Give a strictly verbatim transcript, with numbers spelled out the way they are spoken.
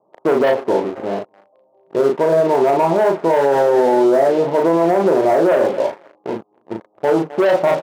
今日出すとですね、えー、これもう生放送やるほどのもんでもないだろうと。こいつは